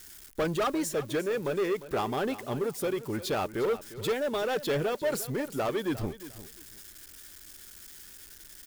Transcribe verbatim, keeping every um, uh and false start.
પંજાબી સજ્જને મને એક પ્રામાણિક અમૃતસરી કુલ્ચા આપ્યો, જેણે મારા ચહેરા પર સ્મિત લાવી દીધું.